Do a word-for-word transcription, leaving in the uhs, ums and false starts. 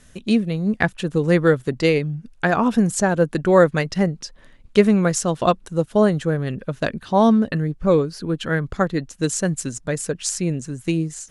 In the evening, after the labor of the day, I often sat at the door of my tent, giving myself up to the full enjoyment of that calm and repose which are imparted to the senses by such scenes as these.